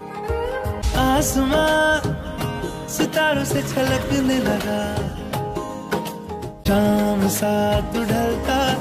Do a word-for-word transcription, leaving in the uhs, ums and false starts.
आसमां सितारों से छलकने लगा, शाम सा तू ढलता